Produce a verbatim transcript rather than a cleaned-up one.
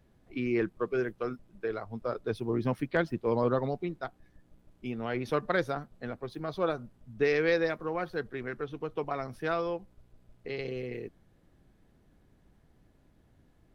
y el propio director de la Junta de Supervisión Fiscal, si todo madura como pinta y no hay sorpresa en las próximas horas, debe de aprobarse el primer presupuesto balanceado eh,